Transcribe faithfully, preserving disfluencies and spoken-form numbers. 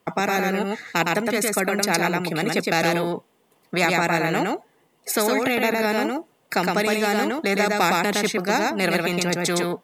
వ్యాపారాలను అర్థం చేసుకోవడం చాలా ముఖ్యమని చెప్పారు. వ్యాపారాలను సోల్ ట్రేడర్ గాను, కంపెనీ గాను లేదా పార్ట్నర్షిప్ గా నిర్వహించవచ్చు.